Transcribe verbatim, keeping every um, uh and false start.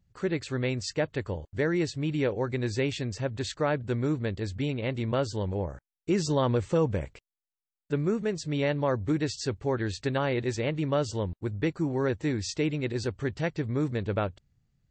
critics remain skeptical. Various media organizations have described the movement as being anti-Muslim or Islamophobic. The movement's Myanmar Buddhist supporters deny it is anti-Muslim, with Bhikkhu Weerathu stating it is a protective movement about